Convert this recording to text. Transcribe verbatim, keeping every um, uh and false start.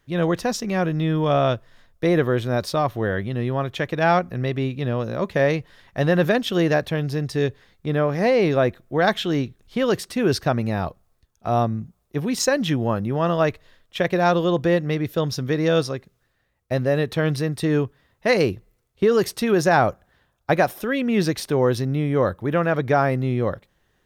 you know, we're testing out a new uh, beta version of that software. You know, you want to check it out and maybe, you know, okay. And then eventually that turns into, you know, hey, like we're actually, Helix two is coming out. Um, if we send you one, you want to like check it out a little bit, maybe film some videos, like, and then it turns into, hey, Helix two is out. I got three music stores in New York. We don't have a guy in New York.